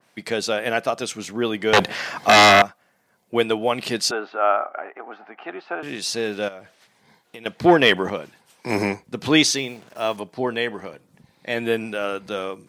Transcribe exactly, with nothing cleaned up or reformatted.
because, uh, and I thought this was really good. Uh, when the one kid says, uh, it was the kid who said it. He said, uh, in a poor neighborhood, mm-hmm. the policing of a poor neighborhood, and then uh, the